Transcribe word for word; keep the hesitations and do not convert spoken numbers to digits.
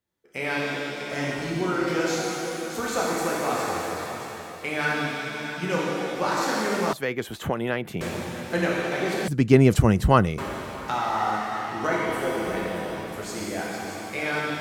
And and we were just first off, it's like Las Vegas. And, you know, last time we were in Las Vegas was twenty nineteen. Or no, I guess it was the beginning of twenty twenty.